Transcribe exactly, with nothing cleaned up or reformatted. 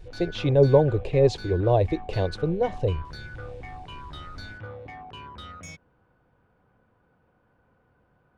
Since she no longer cares for your life, it counts for nothing.